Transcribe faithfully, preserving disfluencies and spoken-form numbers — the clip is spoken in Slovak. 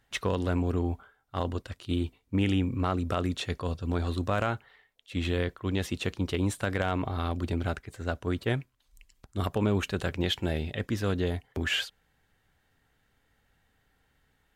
čko od lemuru alebo taký milý malý balíček od môjho zubára. Čiže kľudne si čeknite Instagram a budem rád, keď sa zapojíte. No a poďme už teda k dnešnej epizóde. Už